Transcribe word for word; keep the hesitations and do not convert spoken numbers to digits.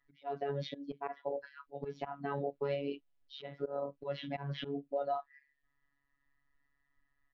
不要在问身体发愁，我会想，那我会选择过什么样的生活呢？